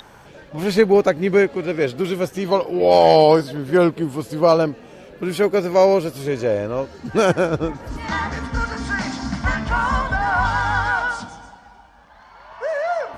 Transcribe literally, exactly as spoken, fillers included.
Bo wcześniej było tak niby, kurde, wiesz, duży festiwal, wow, jesteśmy wielkim festiwalem. Później się okazywało, że co się dzieje, no.